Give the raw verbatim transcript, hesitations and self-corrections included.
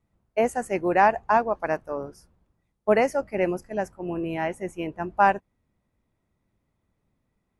es asegurar agua para todos. Por eso queremos que las comunidades se sientan parte